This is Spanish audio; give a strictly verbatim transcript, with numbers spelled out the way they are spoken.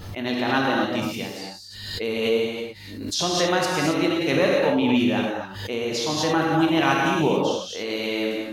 en el canal de noticias. Eh, son temas que no tienen que ver con mi vida, eh, son temas muy negativos. Eh,